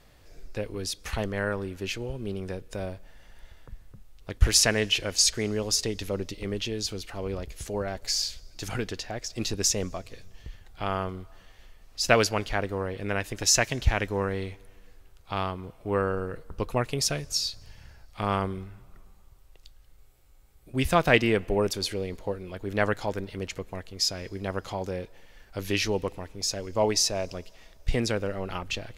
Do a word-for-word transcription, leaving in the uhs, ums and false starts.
that was primarily visual, meaning that the like percentage of screen real estate devoted to images was probably like four X devoted to text into the same bucket. Um, so that was one category. And then I think the second category um, were bookmarking sites. Um, we thought the idea of boards was really important. Like, we've never called it an image bookmarking site. We've never called it a visual bookmarking site. We've always said, like, pins are their own object.